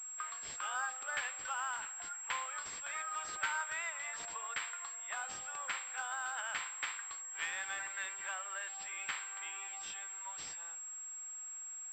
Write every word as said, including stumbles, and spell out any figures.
Загледва мою слику стави ispod jastuka. Vrijeme neka leti, mi ćemo se